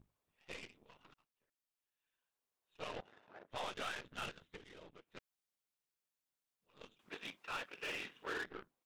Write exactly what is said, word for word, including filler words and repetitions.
Hey, welcome out there. So, I apologize, not in the studio, but uh, one of those busy type of days where you're